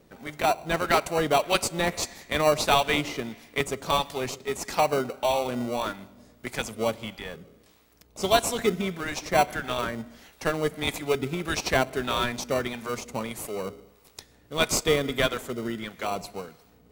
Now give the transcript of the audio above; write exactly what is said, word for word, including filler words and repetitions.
We've got never got to worry about what's next in our salvation. It's accomplished. It's covered all in one because of what he did. So let's look at Hebrews chapter nine. Turn with me, if you would, to Hebrews chapter nine, starting in verse twenty-four. And let's stand together for the reading of God's word.